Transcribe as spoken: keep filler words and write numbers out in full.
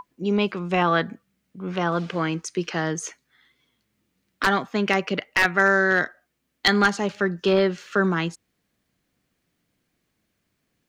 you make valid, valid points because I don't think I could ever, unless I forgive for myself,